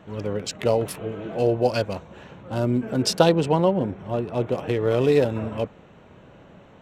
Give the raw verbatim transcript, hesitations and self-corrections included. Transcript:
whether it's golf or, or whatever. Um, and today was one of them. I, I got here early and I